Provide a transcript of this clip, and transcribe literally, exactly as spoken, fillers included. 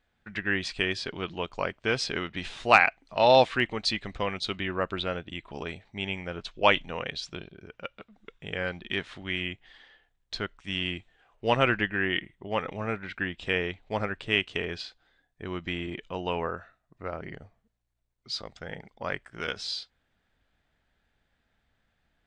degrees case, it would look like this. It would be flat. All frequency components would be represented equally, meaning that it's white noise. The, uh, and if we took the one hundred degree one hundred degree K, one hundred K case, it would be a lower value, something like this.